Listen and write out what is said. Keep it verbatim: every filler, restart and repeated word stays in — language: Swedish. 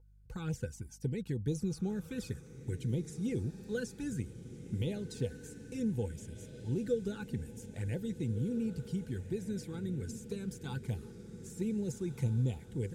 Processes to make your business more efficient, which makes you less busy. Mail checks, invoices, legal documents, and everything you need to keep your business running with Stamps dot com. Seamlessly connect with